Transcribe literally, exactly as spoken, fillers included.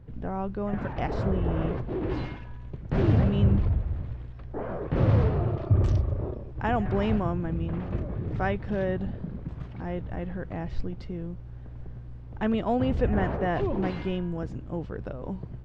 They're all going for Ashley. I mean, I don't blame them. I mean, if I could, I'd, I'd hurt Ashley too. I mean, only if it meant that my game wasn't over, though.